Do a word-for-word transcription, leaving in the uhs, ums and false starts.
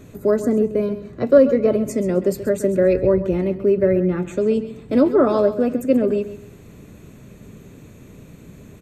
force anything. I feel like you're getting to know this person very organically, very naturally, and overall I feel like it's gonna leave